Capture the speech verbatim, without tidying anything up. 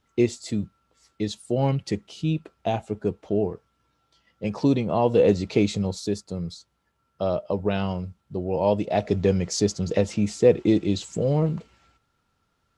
is to is formed to keep Africa poor, including all the educational systems uh, around the world, all the academic systems. As he said, it is formed